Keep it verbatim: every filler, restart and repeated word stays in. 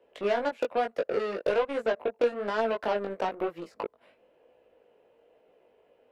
Ja na przykład y, robię zakupy na lokalnym targowisku.